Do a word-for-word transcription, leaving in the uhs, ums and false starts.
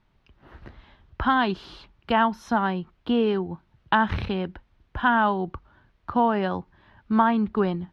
Paill, gawsau, giw, achub, pawb, coel, maengwyn.